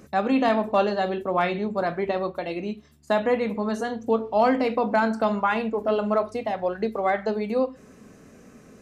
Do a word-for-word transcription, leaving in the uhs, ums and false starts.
every type of college I will provide you for every type of category separate information for all type of branch combined total number of seat I have already provided the video.